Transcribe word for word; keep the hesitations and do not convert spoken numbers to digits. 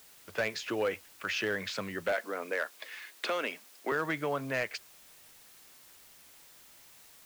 Thanks, Joy, for sharing some of your background there. Tony, where are we going next?